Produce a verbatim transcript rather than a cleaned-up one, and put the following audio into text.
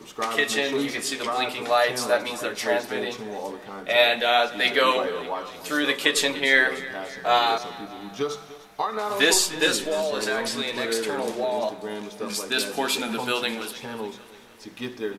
Subscribe kitchen, sure you can see the blinking lights, that means they're transmitting, and uh, they go through the kitchen here. Uh, this this wall is actually an external wall. This, this portion of the building was to get there.